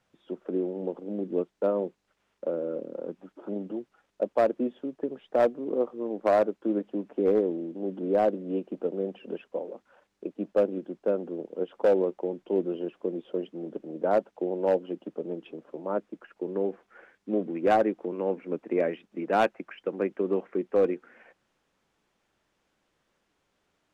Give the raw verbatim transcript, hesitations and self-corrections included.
sofreu uma remodelação uh, de fundo. A parte disso, temos estado a renovar tudo aquilo que é o mobiliário e equipamentos da escola, equipando e dotando a escola com todas as condições de modernidade, com novos equipamentos informáticos, com novo mobiliário, com novos materiais didáticos, também todo o refeitório